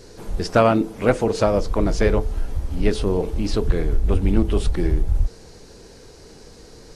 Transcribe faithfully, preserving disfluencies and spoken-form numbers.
estaban reforzadas con acero y eso hizo que los minutos que